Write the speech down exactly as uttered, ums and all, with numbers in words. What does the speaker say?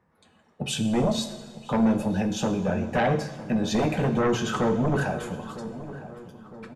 Op zijn minst kan men van hen solidariteit en een zekere dosis grootmoedigheid verwachten.